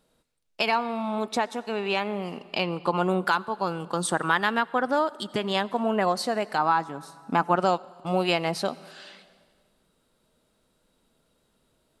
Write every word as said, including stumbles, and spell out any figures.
Era un muchacho que vivía en, en- como en un campo con, con su hermana, me acuerdo, y tenían como un negocio de caballos. Me acuerdo muy bien eso.